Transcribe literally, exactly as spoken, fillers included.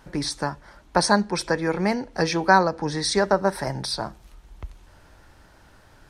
pista, passant posteriorment a jugar a la posició de defensa.